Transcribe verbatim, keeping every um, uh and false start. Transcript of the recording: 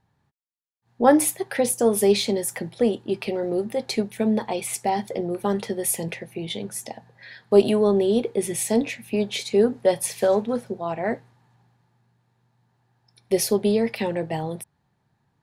Once the crystallization is complete, you can remove the tube from the ice bath and move on to the centrifuging step. What you will need is a centrifuge tube that's filled with water. This will be your counterbalance.